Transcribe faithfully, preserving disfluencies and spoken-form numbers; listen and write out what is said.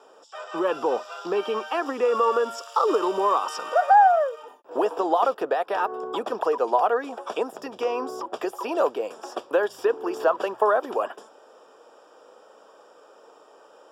Red Bull, making everyday moments a little more awesome. With the Loto-Quebec app, you can play the lottery, instant games, casino games. There's simply something for everyone.